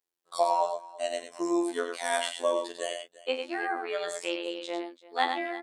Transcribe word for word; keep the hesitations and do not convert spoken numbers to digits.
Call and improve your cash flow today. If you're a real estate agent, lender,